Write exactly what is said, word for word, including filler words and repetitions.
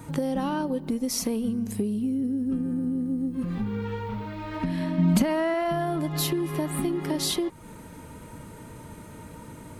that I would do the same for you. Tell the truth, I think I should